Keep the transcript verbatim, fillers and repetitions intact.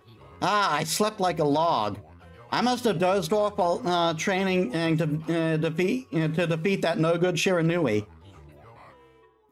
Ah, I slept like a log. I must have dozed off while uh, training and to, uh, defeat, uh, to defeat that no-good Shiranui.